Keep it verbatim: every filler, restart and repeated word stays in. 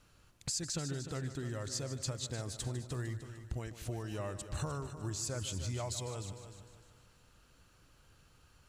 six hundred thirty-three yards, seven touchdowns, twenty-three point four yards per reception. He also has